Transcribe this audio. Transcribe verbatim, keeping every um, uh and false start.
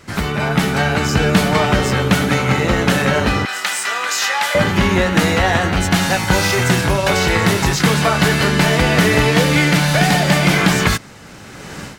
As it was in the beginning, so shall it be in the end. That bullshit is bullshit, it just goes by different names.